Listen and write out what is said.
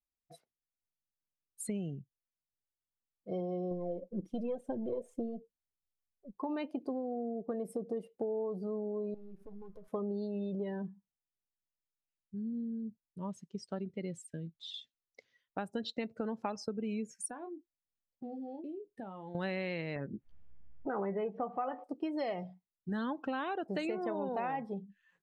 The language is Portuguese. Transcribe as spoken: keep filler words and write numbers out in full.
Sim. É, eu queria saber assim, como é que tu conheceu teu esposo e formou tua família? Hum, nossa, que história interessante. Bastante tempo que eu não falo sobre isso, sabe? Uhum. Então, é Não, mas aí só fala se tu quiser. Não, claro, eu Você sente à tenho vontade?